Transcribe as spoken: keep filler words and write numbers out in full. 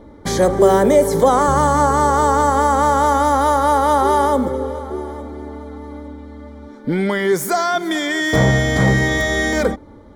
Наша память вам, мы за мир.